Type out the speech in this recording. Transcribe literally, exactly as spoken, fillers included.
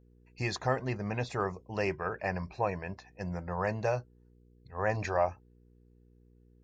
He is currently the Minister of Labour and Employment in the Narendra Narendra